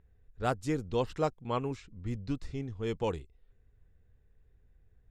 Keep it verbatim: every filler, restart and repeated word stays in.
রাজ্যের দশ লাখ মানুষ বিদ্যুৎহীন হয়ে পড়ে